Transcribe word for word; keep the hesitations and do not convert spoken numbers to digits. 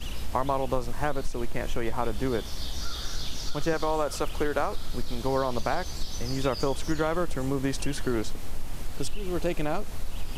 Our model doesn't have it, so we can't show you how to do it. Once you have all that stuff cleared out, we can go around the back and use our Phillips screwdriver to remove these two screws. The screws were taken out.